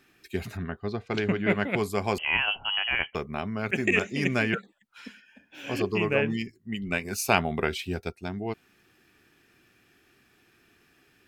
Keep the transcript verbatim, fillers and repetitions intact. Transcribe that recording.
kértem meg hazafelé, hogy ő meg hozza haza. Adnám, mert innen, innen jön az a dolog, innen. Ami minden, számomra is hihetetlen volt.